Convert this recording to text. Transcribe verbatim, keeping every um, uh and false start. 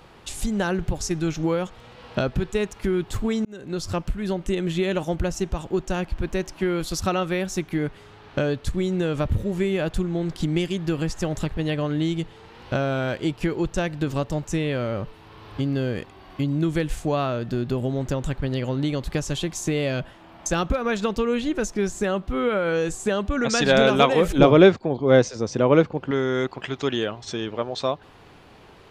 finale pour ces deux joueurs. Euh, peut-être que Twin ne sera plus en T M G L remplacé par Otak. Peut-être que ce sera l'inverse et que euh, Twin va prouver à tout le monde qu'il mérite de rester en Trackmania Grand League. Euh, et que Otak devra tenter euh, une, une nouvelle fois de, de remonter en Trackmania Grand League. En tout cas, sachez que c'est euh, c'est un peu un match d'anthologie parce que c'est un peu euh, c'est un peu le ah, match la, de la, la relève. La relève contre, ouais, c'est ça, c'est la relève contre le contre le taulier. Hein. C'est vraiment ça.